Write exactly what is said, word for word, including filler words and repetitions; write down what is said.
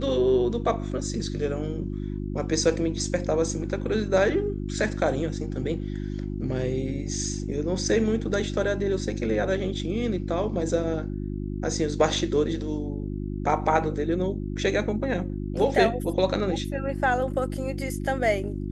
do, do Papa Francisco. Ele era um, uma pessoa que me despertava assim, muita curiosidade e um certo carinho assim, também. Mas eu não sei muito da história dele. Eu sei que ele era argentino e tal, mas a, assim, os bastidores do papado dele eu não cheguei a acompanhar. Vou então, ver, vou colocar na lista. O filme fala um pouquinho disso também.